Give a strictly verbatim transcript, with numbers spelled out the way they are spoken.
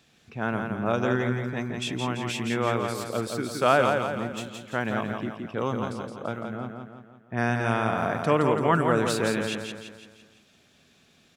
kind of mothering thing that she wanted to do. She knew I was I was suicidal. Maybe she's trying to help me keep killing myself. I don't know. And uh, I told her what Warner Brothers said, and she,